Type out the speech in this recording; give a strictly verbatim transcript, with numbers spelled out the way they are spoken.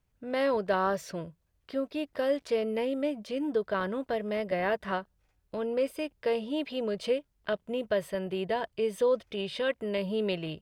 मैं उदास हूँ क्योंकि कल चेन्नई में जिन दुकानों पर मैं गया था, उनमें से कहीं भी मुझे अपनी पसंदीदा इज़ोद टी शर्ट नहीं मिली।